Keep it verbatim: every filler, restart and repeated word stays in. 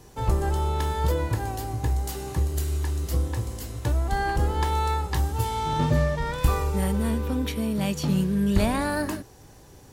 南风吹来清凉，